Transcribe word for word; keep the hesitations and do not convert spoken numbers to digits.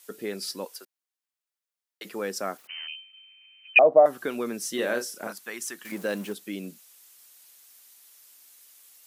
European slot to take away South South African women's C S has basically then just been